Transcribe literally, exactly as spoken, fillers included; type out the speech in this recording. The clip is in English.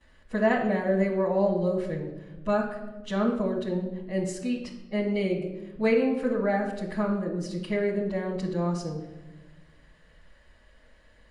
For that matter, they were all loafing, Buck, John Thornton, and Skeet and Nig, waiting for the raft to come that was to carry them down to Dawson.